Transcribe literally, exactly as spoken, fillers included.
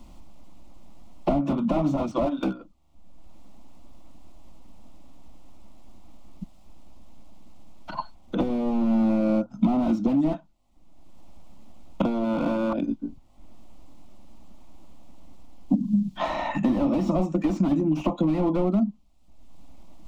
انت بتدعبس على سؤال. آه معنا اسبانيا. آه الرئيس قصدك اسم قديم مشتق من ايه والجو ده؟